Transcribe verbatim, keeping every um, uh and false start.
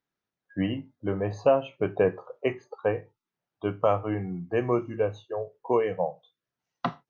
Puis, le message peut être extrait de par une démodulation cohérente.